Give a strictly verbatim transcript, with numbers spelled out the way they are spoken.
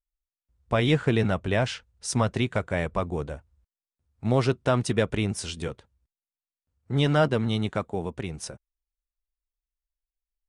Поехали на пляж, смотри, какая погода. Может, там тебя принц ждет. Не надо мне никакого принца.